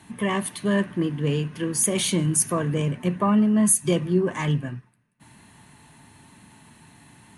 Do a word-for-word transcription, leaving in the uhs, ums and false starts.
Kraftwerk midway through sessions for their eponymous debut album.